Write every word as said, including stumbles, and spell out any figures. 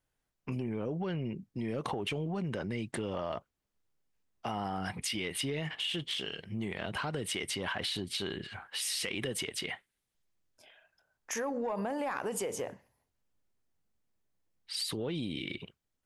女儿问，女儿口中问的那个啊、呃姐姐是指女儿她的姐姐，还是指谁的姐姐？指我们俩的姐姐。所以